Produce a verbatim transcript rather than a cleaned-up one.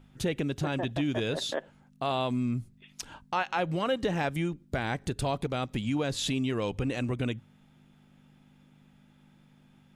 taking the time to do this. Um, I, I wanted to have you back to talk about the U S Senior Open, and we're going to